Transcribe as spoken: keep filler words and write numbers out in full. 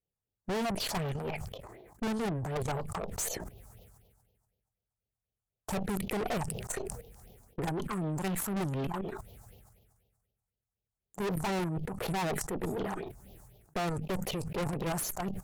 Med kärlek, Melinda Jacobs. Kapitel ett. Den andra i familjen. Det är varmt och kvävt i bilen. Bältet trycker över bröstet.